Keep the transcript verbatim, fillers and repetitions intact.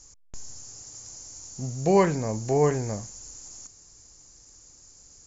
больно больно